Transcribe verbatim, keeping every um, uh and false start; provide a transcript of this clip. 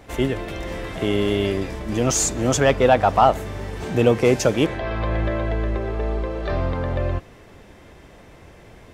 Y yo no, yo no sabía que era capaz de lo que he hecho aquí.